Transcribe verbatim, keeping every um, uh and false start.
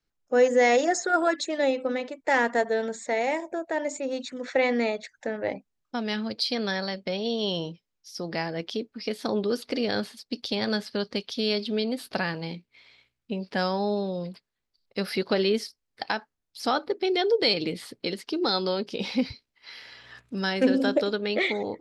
Pois é, e a sua rotina aí, como é que tá? Tá dando certo ou tá nesse ritmo frenético também? A minha rotina, ela é bem sugada aqui, porque são duas crianças pequenas para eu ter que administrar, né? Então, eu fico ali a- só dependendo deles, eles que mandam aqui. Mas eu tá tudo bem com,